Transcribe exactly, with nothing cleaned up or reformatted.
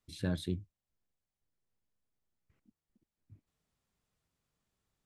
Her şey.